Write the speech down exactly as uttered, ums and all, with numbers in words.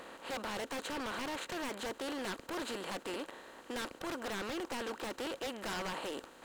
हे भारताच्या महाराष्ट्र राज्यातील नागपूर जिल्ह्यातील नागपूर ग्रामीण तालुक्यातील एक गाव आहे.